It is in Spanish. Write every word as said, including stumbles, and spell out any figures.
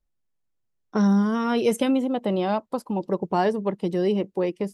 Ay, es que a mí se me tenía pues como preocupada eso porque yo dije, puede que